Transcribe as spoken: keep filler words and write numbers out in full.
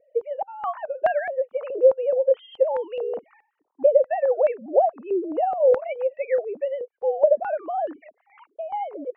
because I'll have a better understanding. You'll be able to show me in a better way what you know. And you figure we've been in school, what, about a month? And